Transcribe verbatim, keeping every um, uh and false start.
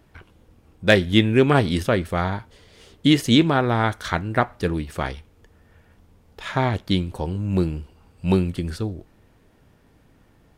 ได้ยินหรือไม่อีสร้อยฟ้าอีสีมาลาขันรับจะลุยไฟถ้าจริงของมึงมึงจึงสู้